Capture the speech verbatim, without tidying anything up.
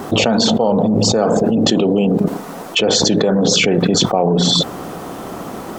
transformed himself into the wind just to demonstrate his powers.